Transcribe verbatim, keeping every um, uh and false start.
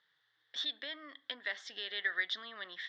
He'd been investigated originally when he